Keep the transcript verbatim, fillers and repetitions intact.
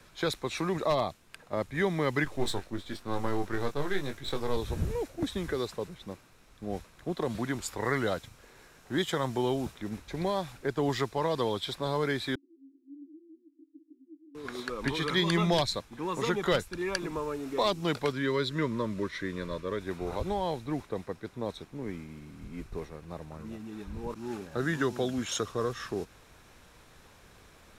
Сейчас подшулю. А, пьем мы абрикосовку, естественно, моего приготовления. пятьдесят градусов. Ну, вкусненько достаточно. Вот. Утром будем стрелять. Вечером была утки тьма. Это уже порадовало. Честно говоря, если... Да, впечатлений глазами, масса. Уже кайф. По одной, по две возьмем, нам больше и не надо, ради бога. Ну а вдруг там по пятнадцать, ну и, и тоже нормально. Не, не, не, ну, не. А видео получится хорошо.